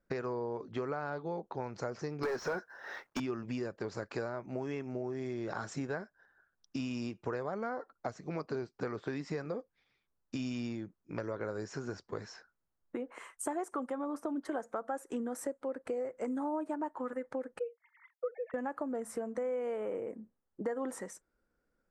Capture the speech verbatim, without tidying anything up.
pero yo la hago con salsa inglesa y olvídate, o sea, queda muy, muy ácida y pruébala así como te, te lo estoy diciendo y me lo agradeces después. Sí. ¿Sabes con qué me gustan mucho las papas? Y no sé por qué. eh, No, ya me acordé por qué. Porque fui a una convención de, de dulces.